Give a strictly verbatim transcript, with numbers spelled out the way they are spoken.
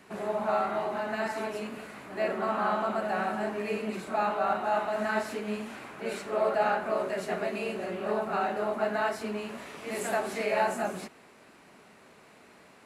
मोहनाशिनी धर्ममाममताहंत्री निष्पापापापनाशिनी निष्क्रोधा क्रोधशमनी निर्लोभा लोभनाशिनी निस्संशया संशय